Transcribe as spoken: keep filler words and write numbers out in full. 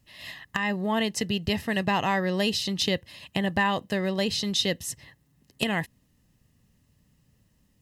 I wanted to be different about our relationship and about the relationships in our